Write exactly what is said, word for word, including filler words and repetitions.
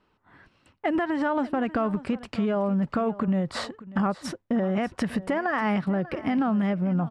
En dat is alles wat ik over Kid Creole en de coconuts had, uh, heb te vertellen eigenlijk. En dan hebben we nog